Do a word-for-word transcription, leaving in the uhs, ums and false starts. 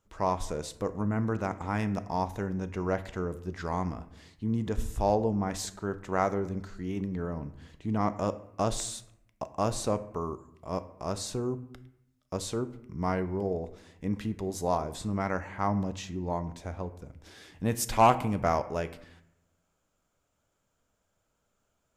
process, but remember that I am the author and the director of the drama. You need to follow my script rather than creating your own. Do not uh, us uh, us up or uh, usurp usurp my role in people's lives, no matter how much you long to help them. And it's talking about like